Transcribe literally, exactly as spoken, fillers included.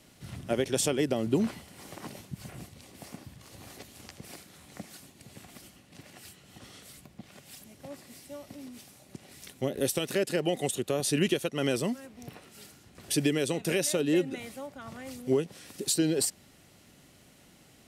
avec le soleil dans le dos. La construction unique. Oui, c'est un très très bon constructeur. C'est lui qui a fait ma maison. C'est des maisons très solides. Maison quand même, oui. Oui. C'est une...